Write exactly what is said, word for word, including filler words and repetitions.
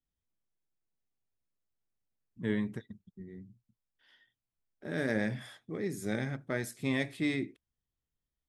Eu entendi. É, pois é, rapaz. Quem é que